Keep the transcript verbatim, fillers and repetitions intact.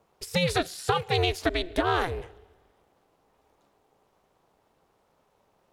sees that something needs to be done.